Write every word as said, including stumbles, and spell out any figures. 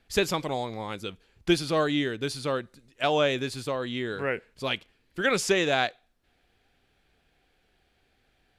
said something along the lines of, this is our year. This is our L A. This is our year. Right. It's like, if you're going to say that,